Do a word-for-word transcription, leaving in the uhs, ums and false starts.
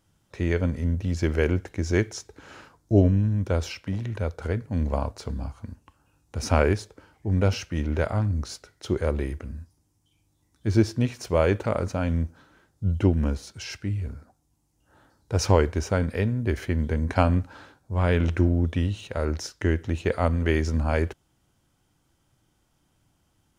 kehren in diese Welt gesetzt, um das Spiel der Trennung wahrzumachen. Das heißt, um das Spiel der Angst zu erleben. Es ist nichts weiter als ein dummes Spiel, das heute sein Ende finden kann, weil du dich als göttliche Anwesenheit